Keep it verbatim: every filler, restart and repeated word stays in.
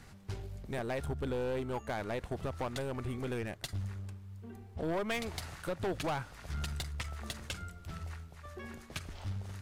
เนี่ยไล่ทุบไปเลยมีโอกาสไล่ทุบสปอนเนอร์มันทิ้งไปเลยเนี่ยโอ้ยแม่งกระตุกว่ะ